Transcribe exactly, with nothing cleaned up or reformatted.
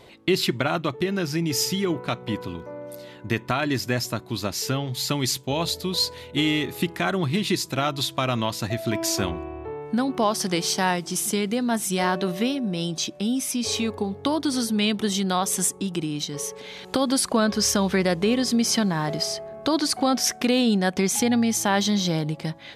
Este brado apenas inicia o capítulo. Detalhes desta acusação são expostos e ficaram registrados para nossa reflexão. Não posso deixar de ser demasiado veemente em insistir com todos os membros de nossas igrejas, todos quantos são verdadeiros missionários, todos quantos creem na terceira mensagem angélica,